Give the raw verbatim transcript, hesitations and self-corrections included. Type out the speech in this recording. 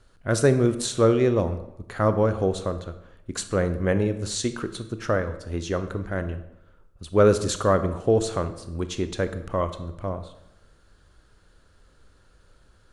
As they moved slowly along, the cowboy horse hunter explained many of the secrets of the trail to his young companion, as well as describing horse hunts in which he had taken part in the past.